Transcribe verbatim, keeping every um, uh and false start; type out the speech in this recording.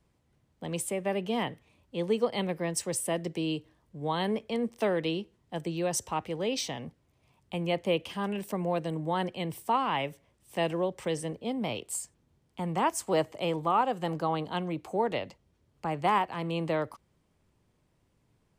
Let me say that again. Illegal immigrants were said to be one in thirty of the U S population, and yet they accounted for more than one in five federal prison inmates. And that's with a lot of them going unreported. By that, I mean their